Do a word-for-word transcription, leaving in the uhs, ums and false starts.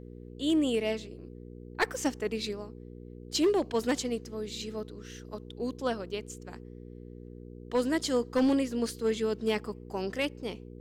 Iný režim. Ako sa vtedy žilo? Čím bol poznačený tvoj život už od útleho detstva? Poznačil komunizmus tvoj život nejako konkrétne?